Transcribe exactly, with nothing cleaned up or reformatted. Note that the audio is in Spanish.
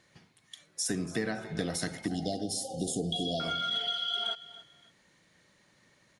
Se entera de las actividades de su empleado.